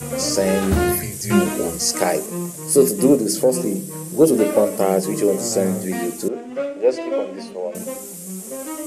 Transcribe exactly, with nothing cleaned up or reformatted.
send video on Skype. So to do this, firstly, go to the contacts which you want to send video to. Just click on this one.